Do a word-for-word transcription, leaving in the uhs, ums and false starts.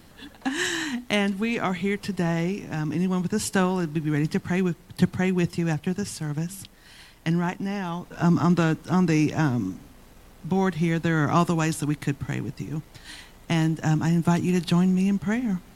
And we are here today. Um, anyone with a stole would be ready to pray with to pray with you after the service. And right now, um, on the on the um, board here, there are all the ways that we could pray with you. And um, I invite you to join me in prayer.